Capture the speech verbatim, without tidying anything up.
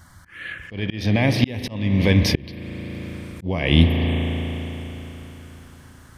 But it is an as yet uninvented way